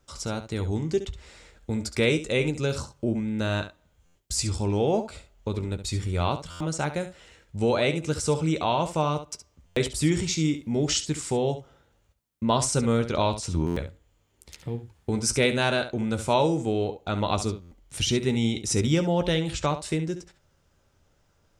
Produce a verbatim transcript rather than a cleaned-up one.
achtzehnten Jahrhundert und geht eigentlich um einen Psychologen oder um einen Psychiater, kann man sagen, der eigentlich so ein bisschen anfängt, psychische Muster von Massenmördern anzuschauen. Oh. Und es geht dann um einen Fall, wo ähm, also verschiedene Serienmorde eigentlich stattfinden.